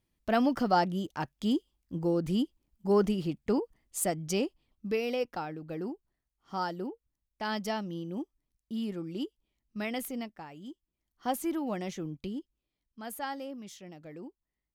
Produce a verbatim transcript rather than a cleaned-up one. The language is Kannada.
ಪ್ರಮುಖವಾಗಿ ಅಕ್ಕಿ, ಗೋಧಿ, ಗೋಧಿ ಹಿಟ್ಟು, ಸಜ್ಜೆ, ಬೇಳೆಕಾಳುಗಳು, ಹಾಲು, ತಾಜಾ ಮೀನು, ಈರುಳ್ಳಿ, ಮೆಣಸಿನಕಾಯಿ, ಹಸಿರು ಒಣಶುಂಠಿ, ಮಸಾಲೆ ಮಿಶ್ರಣಗಳು,